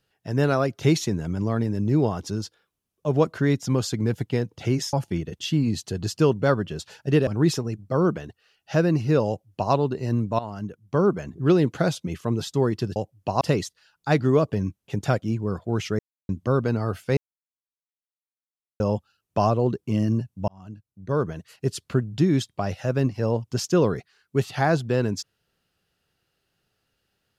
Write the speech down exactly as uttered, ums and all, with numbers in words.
And then I like tasting them and learning the nuances of what creates the most significant taste, coffee to cheese to distilled beverages. I did one recently, bourbon, Heaven Hill bottled in bond bourbon. It really impressed me from the story to the bottle taste. I grew up in Kentucky where horse racing and bourbon are famous. Hill bottled in bond bourbon. It's produced by Heaven Hill Distillery, which has been and